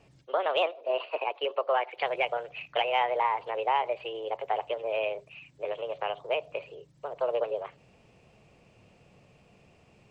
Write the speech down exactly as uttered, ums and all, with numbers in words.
Bueno, bien, eh, aquí un poco escuchado ya con, con la llegada de las Navidades y la preparación de, de los niños para los juguetes y bueno, todo lo que conlleva.